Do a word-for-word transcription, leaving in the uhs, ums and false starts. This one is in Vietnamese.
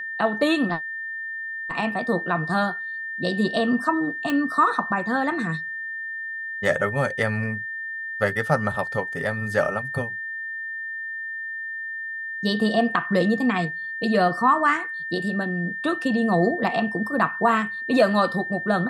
đầu tiên là em phải thuộc lòng thơ. Vậy thì em không em khó học bài thơ lắm hả? Dạ đúng rồi, em về cái phần mà học thuộc thì em dở lắm cô. Vậy thì em tập luyện như thế này. Bây giờ khó quá, vậy thì mình trước khi đi ngủ là em cũng cứ đọc qua. Bây giờ ngồi thuộc một lần